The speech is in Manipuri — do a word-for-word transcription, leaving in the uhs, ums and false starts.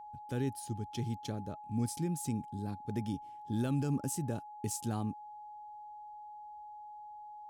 ꯇꯔꯦꯠ ꯁꯨꯕ ꯆꯍꯤꯆꯥꯗ ꯃꯨꯁꯂꯤꯝꯁꯤꯡ ꯂꯥꯛꯄꯗꯒꯤ ꯂꯝꯗꯝ ꯑꯁꯤꯗ ꯏꯁꯂꯥꯝ